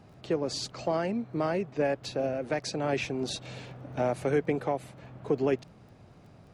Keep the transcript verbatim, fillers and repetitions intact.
Killis claim made that uh, vaccinations uh, for whooping cough could lead